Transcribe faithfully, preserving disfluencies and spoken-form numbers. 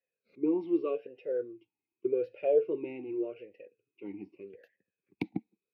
Mills was often termed the most powerful man in Washington during his tenure.